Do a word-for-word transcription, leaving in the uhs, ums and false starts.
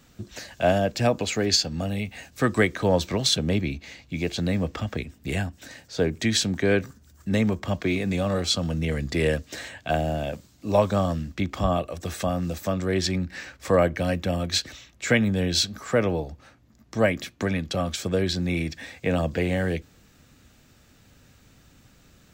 uh, to help us raise some money for a great cause, but also maybe you get to name a puppy. Yeah, so do some good, name a puppy in the honor of someone near and dear. Uh, log on, be part of the fun, the fundraising for our guide dogs, training those incredible, bright, brilliant dogs for those in need in our Bay Area